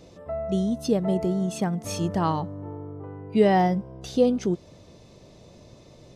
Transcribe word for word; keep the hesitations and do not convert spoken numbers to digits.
李姐妹的意向祈祷，愿天主